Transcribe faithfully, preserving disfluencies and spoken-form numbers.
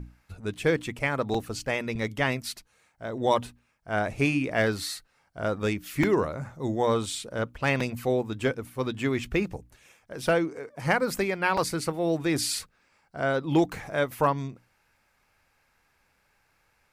the church accountable for standing against uh, what uh, he, as uh, the Führer, was uh, planning for the for the Jewish people. So, how does the analysis of all this uh, look uh, from